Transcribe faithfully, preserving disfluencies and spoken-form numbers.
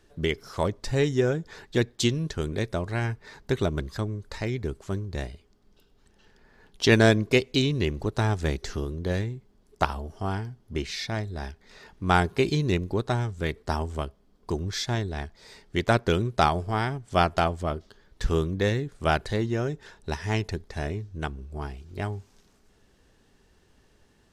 biệt khỏi thế giới do chính Thượng Đế tạo ra, tức là mình không thấy được vấn đề. Cho nên cái ý niệm của ta về Thượng Đế tạo hóa bị sai lạc, mà cái ý niệm của ta về tạo vật cũng sai lạc, vì ta tưởng tạo hóa và tạo vật, Thượng Đế và thế giới là hai thực thể nằm ngoài nhau.